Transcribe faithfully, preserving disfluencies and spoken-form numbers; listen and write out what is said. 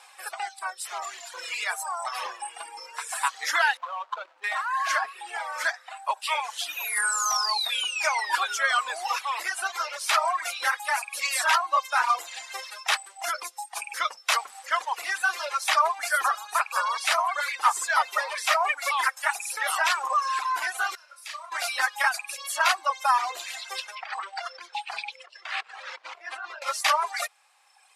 It's a bedtime story. Yeah. Track. Track. Track. Okay, here we go. Put Dre on this one. Here's a little story I got to tell about. Come on. Here's a little story. A little story. A little story I got to tell. Here's a little story I got to tell about. Here's a little story.